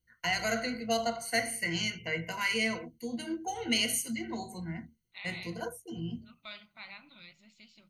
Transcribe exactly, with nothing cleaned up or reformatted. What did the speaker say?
Aí agora eu tenho que voltar para sessenta, então aí é, tudo é um começo de novo, né? É É, tudo assim. não pode parar, não. Exercício